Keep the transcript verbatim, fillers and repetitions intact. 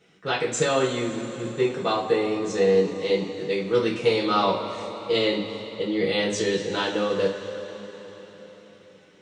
'Cause I can tell you you think about things and and they really came out in in your answers, and I know that